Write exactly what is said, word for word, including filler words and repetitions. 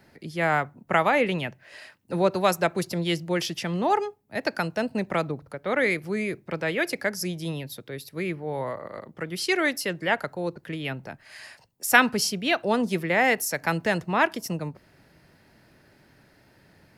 я права или нет. Вот у вас, допустим, есть больше, чем норм, это контентный продукт, который вы продаете как за единицу, то есть вы его продюсируете для какого-то клиента. Сам по себе он является контент-маркетингом.